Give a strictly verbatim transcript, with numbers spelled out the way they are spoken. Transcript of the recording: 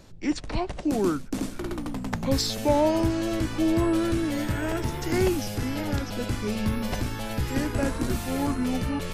It's popcorn. A small corn. It has taste. It has the taste. Get back to the board.